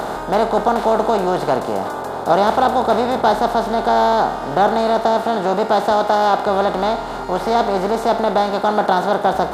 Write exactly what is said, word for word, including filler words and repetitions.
मेरे coupon code को use करके। और यहाँ पर आपको कभी भी पैसा फंसने का डर नहीं रहता है फ्रेंड। जो भी पैसा होता है आपके वॉलेट में उसे आप इजीली से अपने बैंक अकाउंट में ट्रांसफ़र कर सकते हैं।